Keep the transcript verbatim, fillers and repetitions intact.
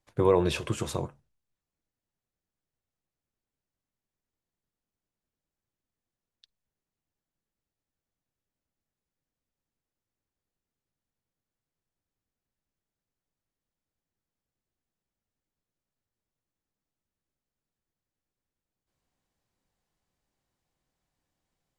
Mais voilà, on est surtout sur ça, ouais.